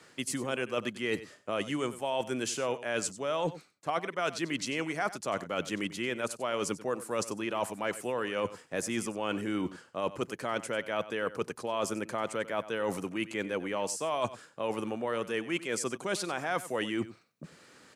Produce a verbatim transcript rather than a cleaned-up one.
two hundred. Love to get uh, you involved in the show as well. Talking about Jimmy G, and we have to talk about Jimmy G, and that's why it was important for us to lead off with Mike Florio, as he's the one who uh, put the contract out there, put the clause in the contract out there over the weekend that we all saw over the Memorial Day weekend. So the question I have for you,